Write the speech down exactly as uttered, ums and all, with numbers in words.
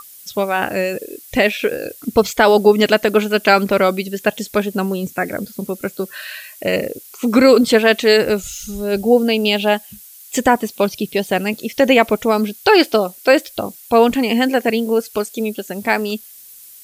słowa y, też y, powstało głównie dlatego, że zaczęłam to robić. Wystarczy spojrzeć na mój Instagram. To są po prostu y, w gruncie rzeczy, w głównej mierze cytaty z polskich piosenek i wtedy ja poczułam, że to jest to, to jest to. Połączenie handletteringu z polskimi piosenkami